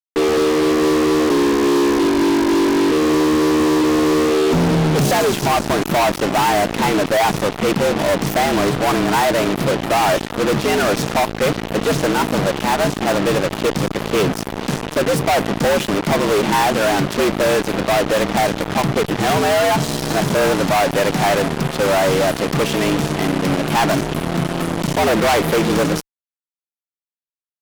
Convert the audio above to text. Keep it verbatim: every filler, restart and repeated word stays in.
The Savage five point five Surveyor came about for people or families wanting an eighteen foot boat with a generous cockpit, but just enough of a cabin to have a bit of a trip with the kids. So this boat proportionally probably had around two-thirds of the boat dedicated to cockpit and helm area, and a third of the boat dedicated to a uh, to cushioning and in the cabin. One of the great features of the